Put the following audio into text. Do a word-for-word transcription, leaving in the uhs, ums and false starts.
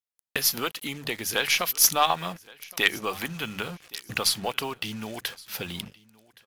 Es wird ihm der Gesellschaftsname »Der Überwindende« und das Motto »Die Not« verliehen.